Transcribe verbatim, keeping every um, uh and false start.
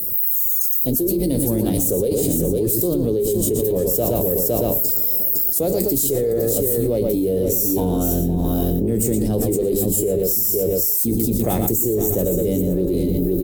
And so even if we're in isolation, we're still in relationship with ourselves. So I'd like to share a few ideas on, on nurturing healthy relationships, a few key practices that have been really, really